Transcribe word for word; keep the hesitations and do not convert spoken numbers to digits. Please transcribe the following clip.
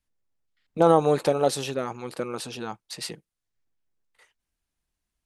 No, no, multano la società, multano la società. Sì, sì.